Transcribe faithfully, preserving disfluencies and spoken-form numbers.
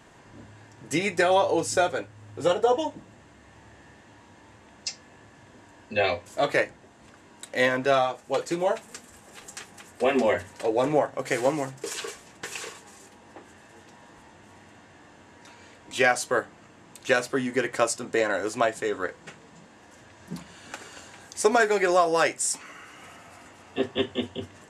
D Della oh seven. Is that a double? No. Okay. And, uh, what, two more? One more. Oh, one more. Okay, one more. Jasper. Jasper, you get a custom banner. This is my favorite. Somebody's going to get a lot of lights.